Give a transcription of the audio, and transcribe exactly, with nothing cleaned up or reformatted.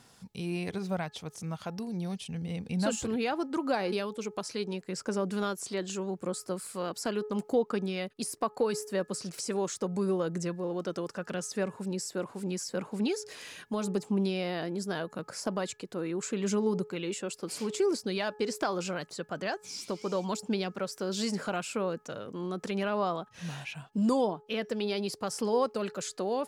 и разворачиваться на ходу не очень умеем. И Слушай, нам... ну я вот другая. Я вот уже последние, как я сказала, двенадцать лет живу просто в абсолютном коконе из спокойствия после всего, что было, где было вот это вот как раз сверху вниз, сверху вниз, сверху вниз. Может быть, мне, не знаю, как собачки, то и ушили желудок или еще что-то случилось, но я перестала жрать все подряд стопудово. Может, меня просто жизнь хорошо это натренировала. Маша. Но это меня не спасло только что.